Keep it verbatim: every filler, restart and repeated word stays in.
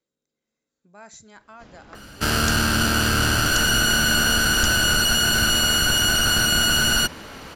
башня ада открой